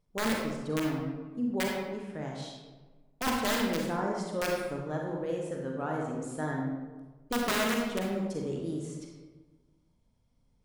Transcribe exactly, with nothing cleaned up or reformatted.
Once with dawn, he woke refreshed, and turning his eyes towards the level rays of the rising sun, began his journey to the east.